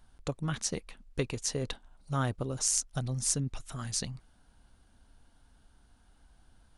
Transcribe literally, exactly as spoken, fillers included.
dogmatic, bigoted, libellous and unsympathising.